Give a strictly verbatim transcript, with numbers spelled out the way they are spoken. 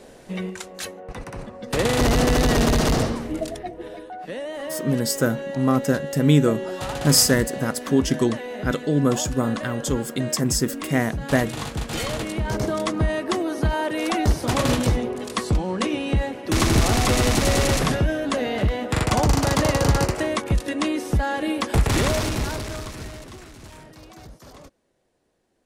Minister Marta Temido has said that Portugal had almost run out of intensive care beds.